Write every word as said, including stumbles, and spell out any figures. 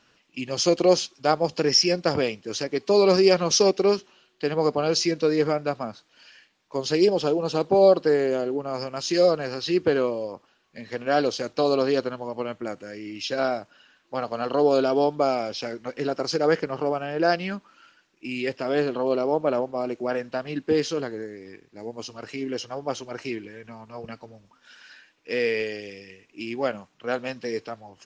y nosotros damos trescientas veinte, o sea que todos los días nosotros tenemos que poner ciento diez bandas más. Conseguimos algunos aportes, algunas donaciones, así, pero en general, o sea, todos los días tenemos que poner plata. Y ya, bueno, con el robo de la bomba, ya es la tercera vez que nos roban en el año, y esta vez el robo de la bomba, la bomba vale cuarenta mil pesos, la, que, la bomba sumergible, es una bomba sumergible, ¿eh? no, no una común. Eh, y bueno, realmente estamos